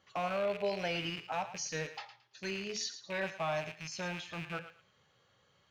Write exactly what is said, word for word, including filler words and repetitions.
Honourable lady opposite, please clarify the concerns from her